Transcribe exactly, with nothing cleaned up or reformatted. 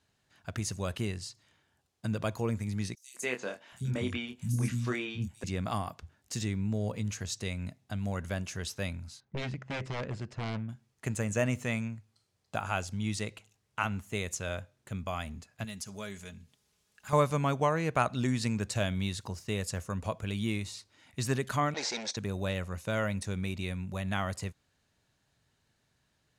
a piece of work is, and that by calling things music theatre, maybe we free the medium up to do more interesting and more adventurous things. Music theatre is a term contains anything that has music and theatre combined and interwoven. However, my worry about losing the term musical theatre from popular use is that it currently seems to be a way of referring to a medium where narrative